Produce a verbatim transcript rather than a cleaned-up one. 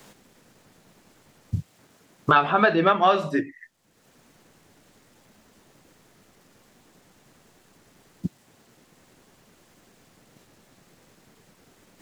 مع محمد امام قصدي.